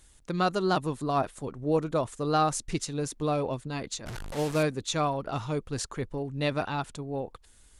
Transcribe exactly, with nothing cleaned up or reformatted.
The mother-love of Lightfoot warded off the last pitiless blow of nature, although the child, a hopeless cripple, never after walked.